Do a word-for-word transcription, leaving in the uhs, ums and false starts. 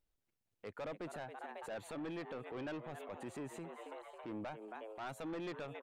एकर पिछा चार सौ millilitre क्विनाल FOSS पच्चीस सीसी किंबा पाँच सौ मिलीलीटर